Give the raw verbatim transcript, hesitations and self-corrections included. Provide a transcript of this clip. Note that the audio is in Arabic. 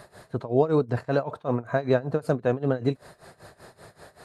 تطوّري وتدخّلي أكتر من حاجة، يعني أنتِ مثلًا بتعملي مناديل